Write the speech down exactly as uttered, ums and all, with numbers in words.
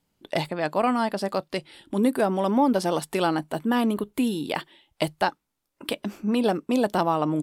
ehkä vielä korona-aika sekoitti, mutta nykyään mulla on monta sellaista tilannetta, että mä en niinku tiedä, että ke, millä, millä tavalla mun